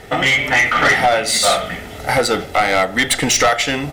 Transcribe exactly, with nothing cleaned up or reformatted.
Main tank crane has has a, a, a Reeves Construction